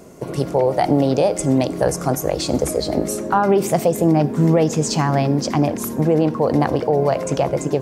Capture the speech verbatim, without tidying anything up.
People that need it to make those conservation decisions. Our reefs are facing their greatest challenge, and it's really important that we all work together to give